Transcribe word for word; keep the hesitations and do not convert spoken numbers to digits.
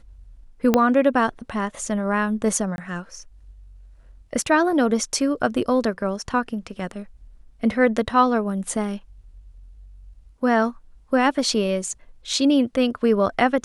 who wandered about the paths and around the summer house. Estrella noticed two of the older girls talking together, and heard the taller one say, "Well, whoever she is, she needn't think we will ever